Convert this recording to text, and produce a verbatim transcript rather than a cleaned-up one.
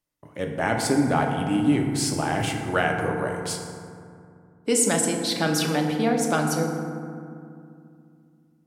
at babson.edu slash grad programs. This message comes from N P R sponsor